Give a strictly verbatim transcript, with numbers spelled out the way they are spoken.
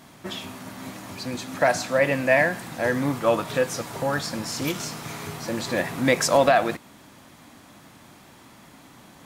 I'm just going to press right in there. I removed all the pits, of course, and the seats. So I'm just going to mix all that with